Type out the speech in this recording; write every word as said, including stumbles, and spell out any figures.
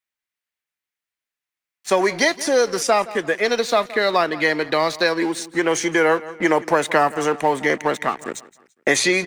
So we get to the South, the end of the South Carolina game, and Dawn Staley was, you know, she did her, you know, press conference, her post-game press conference, and she